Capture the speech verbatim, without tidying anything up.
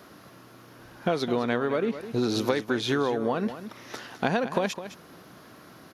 How's it going, everybody? This is Viper zero one. I had a question.